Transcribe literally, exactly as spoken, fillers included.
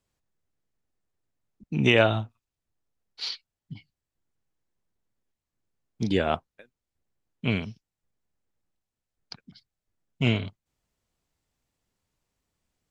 Yeah. Yeah. Mm. Mm.